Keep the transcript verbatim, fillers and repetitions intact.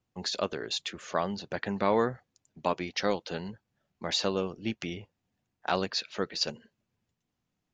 amongst others to Franz Beckenbauer, Bobby Charlton, Marcello Lippi, Alex Ferguson.